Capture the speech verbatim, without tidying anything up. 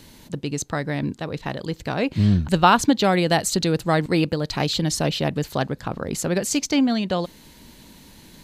the biggest program that we've had at Lithgow. Mm. The vast majority of that's to do with road rehabilitation associated with flood recovery. So we've got sixteen million dollars